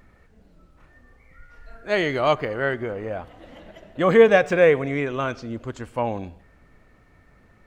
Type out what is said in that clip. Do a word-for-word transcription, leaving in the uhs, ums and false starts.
There you go. Okay, very good. Yeah. You'll hear that today when you eat at lunch and you put your phone